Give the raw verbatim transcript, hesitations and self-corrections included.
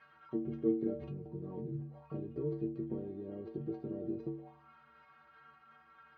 Kažkokiu krepšininku naudai. Alytaus ekipoj geriausiai pasirodęs